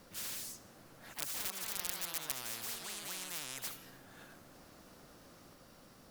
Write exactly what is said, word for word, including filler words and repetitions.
At some point in our lives, we need